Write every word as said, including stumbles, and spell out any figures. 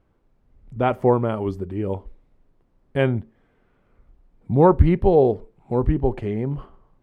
that format was the deal. And more people, more people came.